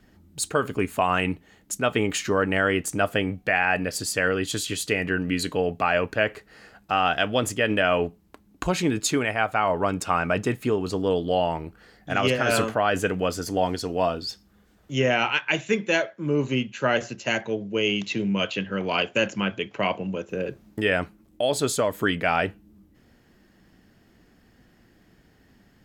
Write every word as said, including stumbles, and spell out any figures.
It's perfectly fine. It's nothing extraordinary. It's nothing bad necessarily. It's just your standard musical biopic. Uh, and once again, no, pushing the two and a half hour runtime, I did feel it was a little long, and I was yeah. kind of surprised that it was as long as it was. Yeah, I, I think that movie tries to tackle way too much in her life. That's my big problem with it. Yeah. Also saw Free Guy.